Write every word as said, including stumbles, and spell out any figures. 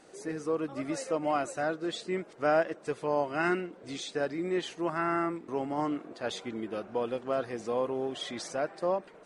سه هزار و دویست تا ما اثر داشتیم و اتفاقاً بیشترینش رو هم رمان تشکیل میداد، بالغ بر هزار و ششصد تا.